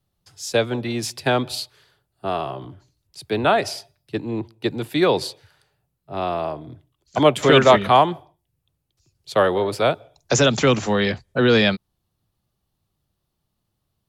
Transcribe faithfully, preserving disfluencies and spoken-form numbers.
seventies temps. Um, it's been nice getting getting the feels. Um, I'm on Twitter dot com. Sorry, what was that? I said I'm thrilled for you. I really am.